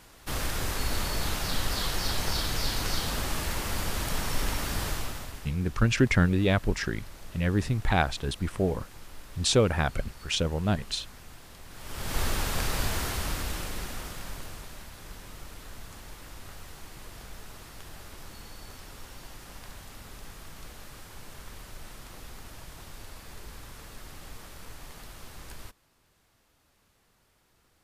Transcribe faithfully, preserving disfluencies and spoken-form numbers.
The prince returned to the apple tree, and everything passed as before, and so it happened for several nights.